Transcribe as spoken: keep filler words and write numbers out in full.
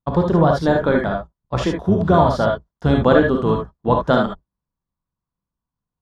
पत्र वाचल्यार कळटा अशे खूब गांव आसात थंय बरे दोतोर वखदां ना।